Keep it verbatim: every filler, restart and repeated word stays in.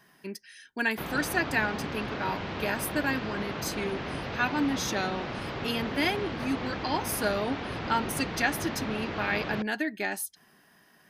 And when I first sat down to think about guests that I wanted to have on the show, and then you were also um, suggested to me by another guest